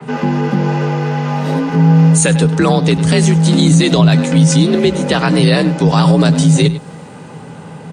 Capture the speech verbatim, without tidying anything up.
Cette plante est très utilisée dans la cuisine méditerranéenne pour aromatiser